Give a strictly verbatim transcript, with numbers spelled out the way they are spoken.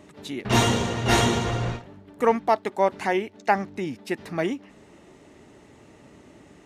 ជាតិក្រុមបាតុករថៃតាំងទីជាថ្មី